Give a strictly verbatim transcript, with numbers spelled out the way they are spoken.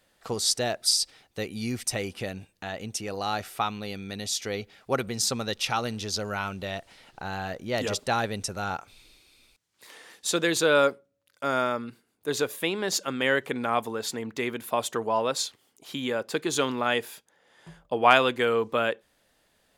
steps that you've taken uh, into your life, family, and ministry? What have been some of the challenges around it? Uh, yeah, yep. Just dive into that. So there's a um, there's a famous American novelist named David Foster Wallace. He uh, took his own life a while ago, but